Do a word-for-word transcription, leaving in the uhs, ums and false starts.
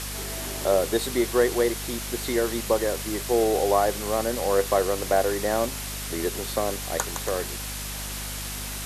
Uh, this would be a great way to keep the C R V bug out vehicle alive and running, or if I run the battery down, leave it in the sun, I can charge it.